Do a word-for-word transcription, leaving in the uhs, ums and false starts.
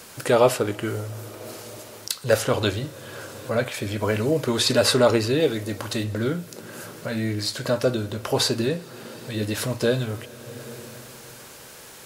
Une carafe avec euh, la fleur de vie, voilà, qui fait vibrer l'eau. On peut aussi la solariser avec des bouteilles bleues. Voilà, il existe tout un tas de, de procédés. Il y a des fontaines.